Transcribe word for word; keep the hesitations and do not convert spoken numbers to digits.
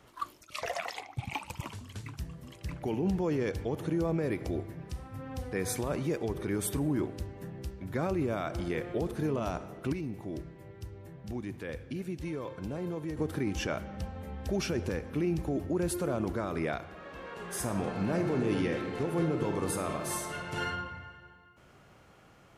Kolumbo je otkrio Ameriku. Tesla je otkrio struju. Galija je otkrila klinku. Budite i vi dio najnovijeg otkrića. Kušajte klinku u restoranu Galija. Samo najbolje je dovoljno dobro za vas.